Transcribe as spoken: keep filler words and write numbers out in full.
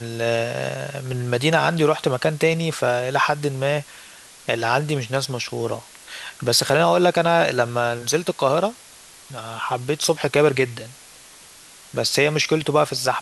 ال- من المدينة عندي رحت مكان تاني، فإلى حد ما اللي عندي مش ناس مشهورة. بس خليني أقول لك، أنا لما نزلت القاهرة آه، حبيت صبحي كابر جدا. بس هي مشكلته بقى في الزحمة.